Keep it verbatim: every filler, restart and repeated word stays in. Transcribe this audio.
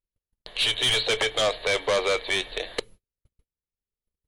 четыреста пятнадцатая база, ответьте.